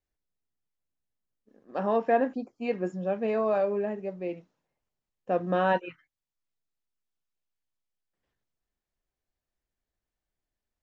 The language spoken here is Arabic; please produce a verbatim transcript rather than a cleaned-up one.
ما هو فعلا في كتير، بس مش عارفة ايه هو اول واحد جاب بالي. طب ما علينا.